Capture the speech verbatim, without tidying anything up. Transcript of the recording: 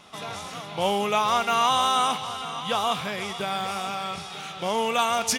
مولانا يا حيدر مولا